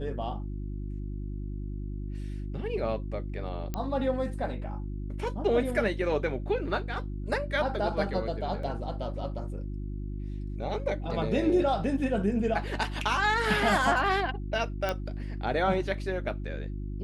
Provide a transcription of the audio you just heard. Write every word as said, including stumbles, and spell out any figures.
例えば何があったっけな。あんまり思いつかないか。パッと思いつかないけど、でもこういうのなんかなんかあったことだけ覚えてる。あったはずあったはずあったはず。なんだっけね。あ、まあ、デンデラデンデラデンデラ。あああったあった。あれはめちゃくちゃ良かったよね。